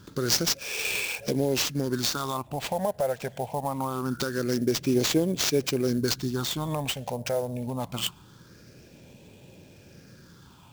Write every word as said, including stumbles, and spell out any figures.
empresas. Hemos movilizado al POFOMA para que POFOMA nuevamente haga la investigación. Se ha hecho la investigación, no hemos encontrado ninguna persona